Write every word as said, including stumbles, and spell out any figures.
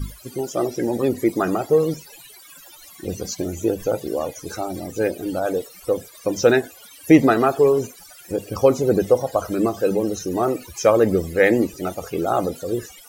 סיפור שאנשים אומרים fit my matters, איזה אשכנזי יצאתי, וואו, סליחה, זה אין בעיה, טוב, לא משנה, fit my macros, וככל שזה בתוך הפחמימה, חלבון ושומן, אפשר לגוון מבחינת אכילה, אבל צריך